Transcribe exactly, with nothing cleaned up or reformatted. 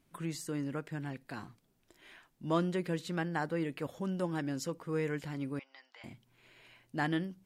그리스도인으로 변할까? 먼저 결심한 나도 이렇게 혼동하면서 교회를 다니고 있는데 나는